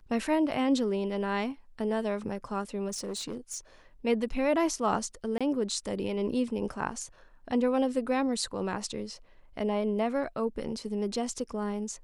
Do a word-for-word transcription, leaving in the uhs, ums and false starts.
My friend Angeline and I, another of my clothroom associates, made the Paradise Lost a language study in an evening class under one of the grammar school masters, and I never opened to the majestic lines,